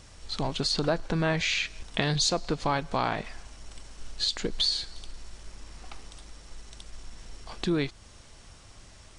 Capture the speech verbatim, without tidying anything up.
So I'll just select the mesh and subdivide by strips. I'll do a